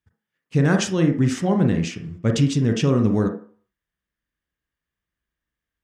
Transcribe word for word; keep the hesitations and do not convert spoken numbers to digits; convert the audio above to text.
can actually reform a nation by teaching their children the word of